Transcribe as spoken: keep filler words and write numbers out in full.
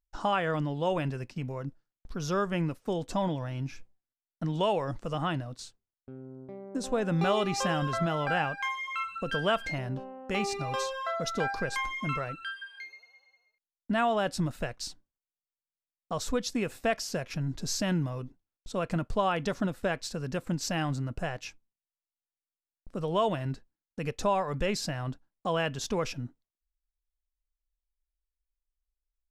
higher on the low end of the keyboard, preserving the full tonal range, and lower for the high notes. This way the melody sound is mellowed out, but the left hand, bass notes, are still crisp and bright. Now I'll add some effects. I'll switch the effects section to send mode so I can apply different effects to the different sounds in the patch. For the low end, the guitar or bass sound, I'll add distortion.